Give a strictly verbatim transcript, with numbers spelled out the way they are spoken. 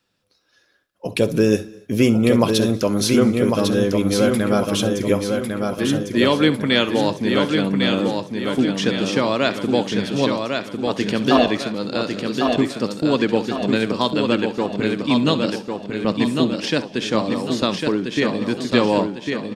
Och att vi vinner ju matchen inte av en slump, utan vi vinner verkligen välförtjänt, tycker jag. Det jag blir imponerad var att ni verkligen fortsätter köra efter baklingsmål. Att det kan bli liksom en, att det kan bli tufft att få det baklingsmål när ni hade en väldigt bra period innan det. För att ni fortsätter köra och sen får utdelning. Det tycker jag var